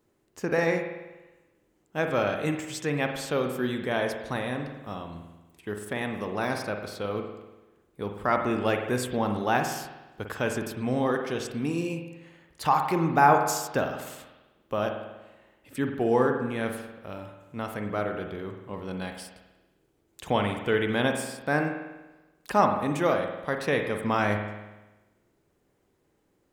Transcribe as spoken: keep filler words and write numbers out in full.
Today, I have an interesting episode for you guys planned. Um, if you're a fan of the last episode, you'll probably like this one less because it's more just me talking about stuff. But if you're bored and you have uh, nothing better to do over the next twenty, thirty minutes, then come, enjoy, partake of my